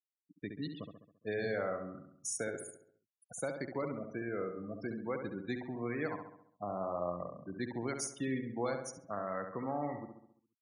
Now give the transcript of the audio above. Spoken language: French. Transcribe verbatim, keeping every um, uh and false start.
technique. Et euh, ça, ça fait quoi de monter, euh, de monter une boîte et de découvrir, euh, de découvrir ce qu'est une boîte, euh, comment vous